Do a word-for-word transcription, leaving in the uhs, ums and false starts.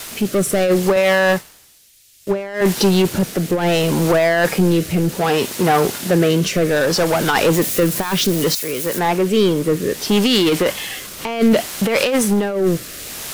people say, where where do you put the blame? Where can you pinpoint, you know, the main triggers or whatnot? Is it the fashion industry? Is it magazines? Is it T V? Is it... And there is no